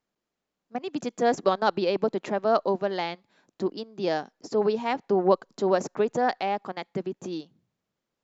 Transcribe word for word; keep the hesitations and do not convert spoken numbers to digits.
Many visitors will not be able to travel overland to India so we have to work towards greater air connectivity